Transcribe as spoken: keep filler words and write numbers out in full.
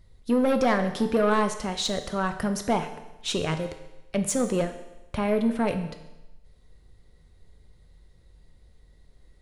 You lay down and keep your eyes tight shut till I comes back, she added, and Sylvia, tired and frightened,